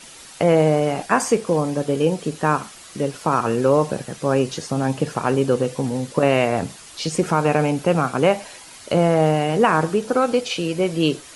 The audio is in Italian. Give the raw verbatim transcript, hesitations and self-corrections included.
Ehm, a seconda dell'entità del fallo, perché poi ci sono anche falli dove comunque ci si fa veramente male, ehm, l'arbitro decide di